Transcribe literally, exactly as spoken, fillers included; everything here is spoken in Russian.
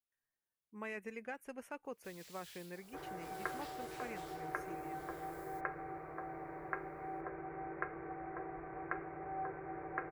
Моя делегация высоко ценит ваши энергичные и весьма транспарентные усилия.